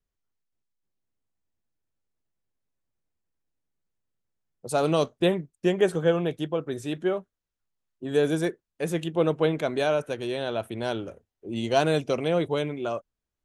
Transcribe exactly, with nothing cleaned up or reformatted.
O sea, no, tienen, tienen que escoger un equipo al principio y desde ese, ese equipo no pueden cambiar hasta que lleguen a la final y ganen el torneo y jueguen la,